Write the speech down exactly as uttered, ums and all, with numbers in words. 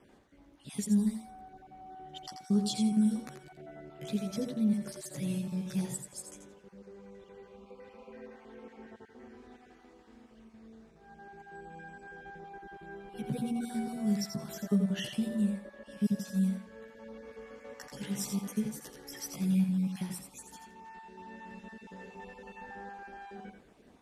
Я знаю, что получая мой опыт приведет меня к состоянию ясности. Я принимаю новые способы мышления и видения, которые соответствуют состоянию ясности.